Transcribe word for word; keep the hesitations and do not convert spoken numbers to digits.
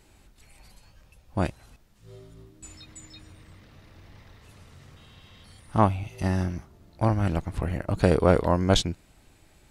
Ouais. Oh, um, what am I looking for here? Okay, wait, we're missing